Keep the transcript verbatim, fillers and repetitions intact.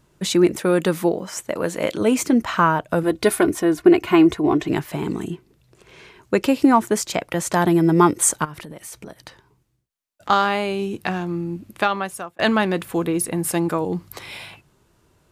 She went through a divorce that was at least in part over differences when it came to wanting a family. We're kicking off this chapter starting in the months after that split. I um, found myself in my mid-forties and single.